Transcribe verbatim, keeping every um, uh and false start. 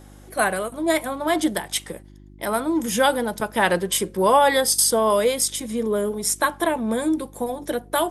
Claro, ela não é, ela não é didática. Ela não joga na tua cara do tipo, olha só, este vilão está tramando contra tal